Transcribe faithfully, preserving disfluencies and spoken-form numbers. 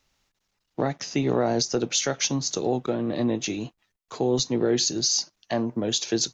Reich theorized that obstructions to orgone energy cause neurosis and most physical